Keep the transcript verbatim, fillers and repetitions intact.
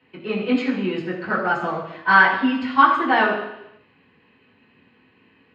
in interviews with Kurt Russell, uh, he talks about